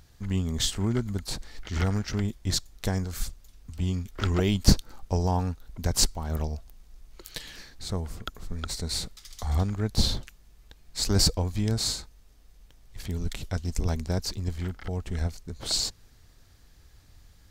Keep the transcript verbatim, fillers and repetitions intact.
being extruded, but the geometry is kind of being arrayed along that spiral. So for, for instance, one hundred, it's less obvious. If you look at it like that in the viewport, you have the